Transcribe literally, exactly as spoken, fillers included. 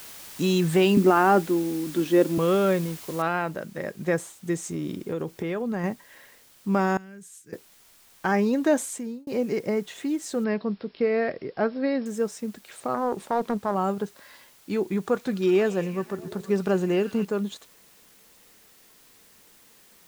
E vem lá do do germânico lá da de des desse europeu, né, mas ainda assim ele é difícil, né, quando tu quer às vezes eu sinto que fal faltam palavras e o e o português, a língua por o português brasileiro tem em torno de